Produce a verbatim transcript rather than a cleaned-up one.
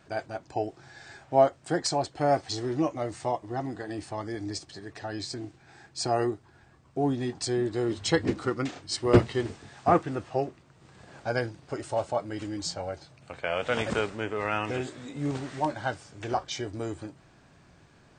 that that port. Right, for exercise purposes, we've not no fire, we haven't got any fire in this particular occasion. So all you need to do is check the equipment, it's working, open the port, and then put your firefighting medium inside. Okay, I don't need to move it around. You won't have the luxury of movement.